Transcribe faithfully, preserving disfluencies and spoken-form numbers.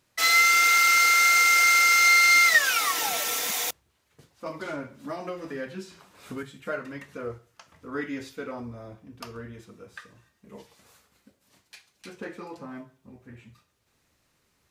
So I'm going to round over the edges. So we should try to make the, the radius fit on the, into the radius of this. So it'll just takes a little time, a little patience.